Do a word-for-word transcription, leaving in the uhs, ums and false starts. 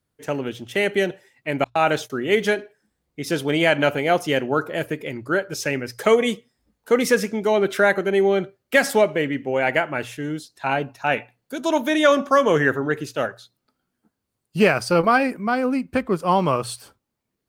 television champion and the hottest free agent. He says when he had nothing else, he had work ethic and grit, the same as Cody. Cody says he can go on the track with anyone. Guess what, baby boy? I got my shoes tied tight. Good little video and promo here from Ricky Starks. Yeah, so my my elite pick was almost